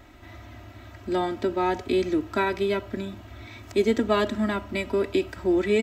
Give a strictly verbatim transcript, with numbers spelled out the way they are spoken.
ਲਾਉਣ ਤੋਂ ਬਾਅਦ ਇਹ ਲੁੱਕ ਆ ਗਈ ਆਪਣੀ। ਇਹਦੇ ਤੋਂ ਬਾਅਦ ਹੁਣ ਆਪਣੇ ਕੋਲ ਇੱਕ ਹੋਰ ਹੇਅਰ